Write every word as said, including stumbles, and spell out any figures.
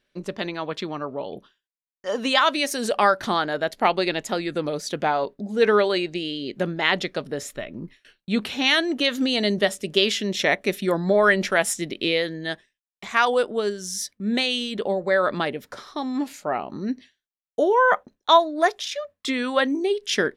depending on what you want to roll. The obvious is Arcana. That's probably going to tell you the most about literally the, the magic of this thing. You can give me an investigation check if you're more interested in how it was made or where it might have come from. Or I'll let you do a nature